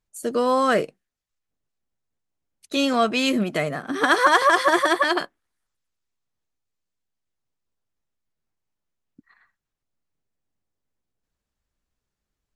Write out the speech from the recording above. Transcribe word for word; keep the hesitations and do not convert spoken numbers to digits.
すごい。チキンをビーフみたいな。